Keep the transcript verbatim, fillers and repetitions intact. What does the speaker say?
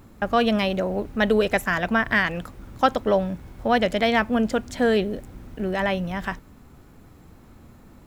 แล้วก็ยังไงเดี๋ยวมาดูเอกสารแล้วมาอ่านข้อตกลงเพราะว่าเดี๋ยวจะได้รับเงินชดเชยหรือหรืออะไรอย่างเงี้ยค่ะ